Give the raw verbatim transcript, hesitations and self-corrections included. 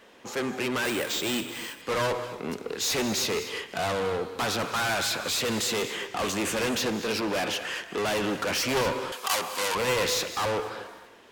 Fem primària, sí, però sense el pas a pas, sense els diferents centres oberts, l'educació, el progrés,